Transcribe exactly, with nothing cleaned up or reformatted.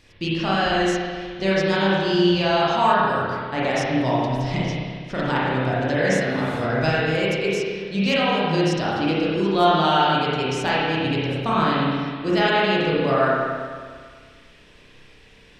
because there's none of the uh, hard work, I guess, involved with it, for lack of a better. There is some hard work, but it's, it's you get all the good stuff. You get the ooh la la, you get the excitement, you get the fun, without any of the work.